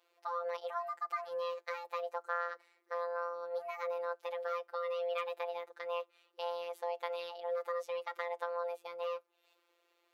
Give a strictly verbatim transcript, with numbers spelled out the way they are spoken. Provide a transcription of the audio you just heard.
と、まあ、いろんな方にね、会えたりとか、あのー、みんながね、乗ってるバイクをね、見られたりだとかね、えー、そういったね、いろんな楽しみ方あると思うんですよね。